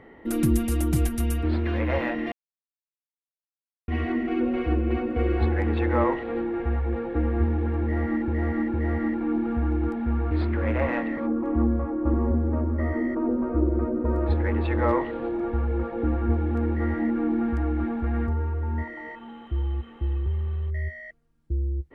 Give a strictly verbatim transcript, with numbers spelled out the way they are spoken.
Straight ahead. Straight as you go. Straight ahead. Straight as you go.